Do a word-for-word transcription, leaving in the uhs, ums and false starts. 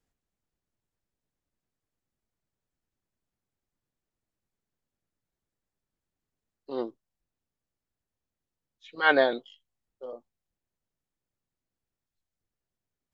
مم. اشمعنى يعني؟ اه.